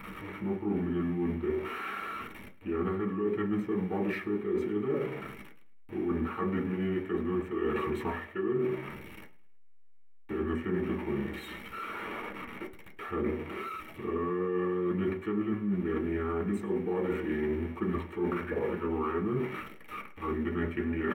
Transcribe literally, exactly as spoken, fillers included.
مبروك للمبدع. يعني احنا دلوقتي هنسأل بعض شوية أسئلة ونحدد مين الكسبان في الآخر، صح كده؟ أنا فهمت كويس. حلو. آه نتكلم يعني هنسأل بعض في ايه؟ ممكن نختار حاجة معينة. عندنا كيمياء